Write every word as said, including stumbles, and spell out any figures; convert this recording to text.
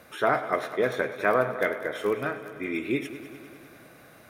Els que assetjaven Carcassona, dirigits per Pere de Rohan.